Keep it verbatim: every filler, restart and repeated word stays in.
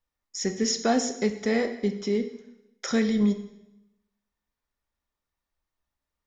Cet espace était été très limité.